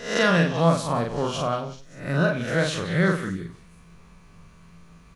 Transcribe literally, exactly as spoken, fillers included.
Come in once, my poor child, and let me dress your hair for you.